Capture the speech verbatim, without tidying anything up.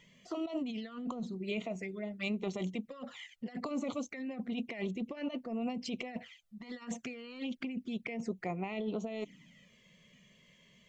Es un mandilón con su vieja seguramente, o sea, el tipo da consejos que él no aplica, el tipo anda con una chica de las que él critica en su canal, o sea,